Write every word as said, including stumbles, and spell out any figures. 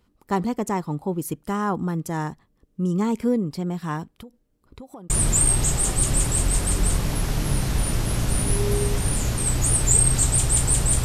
การแพร่กระจายของโควิด สิบเก้า มันจะมีง่ายขึ้นใช่ไหมคะทุกทุกคน